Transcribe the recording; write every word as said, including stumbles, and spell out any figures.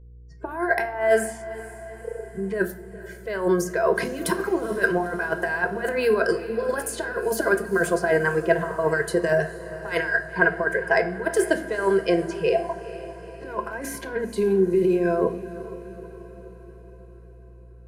As far as the films go, can you talk a little bit more about that? Whether you, well, let's start, we'll start with the commercial side and then we can hop over to the fine art kind of portrait side. What does the film entail? So I started doing video